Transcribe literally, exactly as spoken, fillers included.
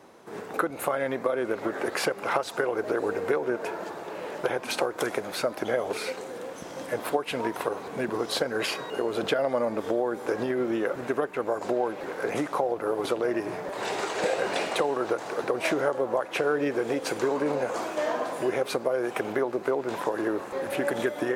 Couldn't find anybody that would accept the hospital if they were to build it. They had to start thinking of something else. And fortunately for neighborhood centers, there was a gentleman on the board that knew the uh, director of our board, and he called her. It was a lady. And he told her that, don't you have a charity that needs a building? We have somebody that can build a building for you if you can get the